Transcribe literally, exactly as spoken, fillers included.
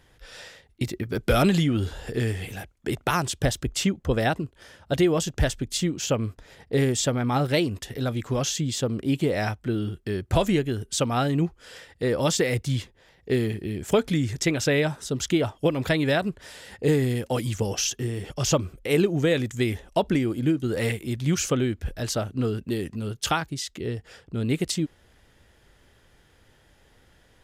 et børnelivet, øh, eller et barns perspektiv på verden. Og det er jo også et perspektiv, som, øh, som er meget rent, eller vi kunne også sige, som ikke er blevet øh, påvirket så meget endnu. Øh, også af de øh, frygtelige ting og sager, som sker rundt omkring i verden, øh, og i vores, øh, og som alle uværligt vil opleve i løbet af et livsforløb, altså noget, øh, noget tragisk, øh, noget negativt.